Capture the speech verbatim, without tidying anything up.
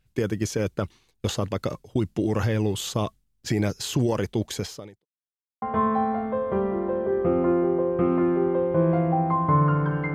tietenkin se, että jos sä oot vaikka huippu-urheilussa siinä suorituksessa, niin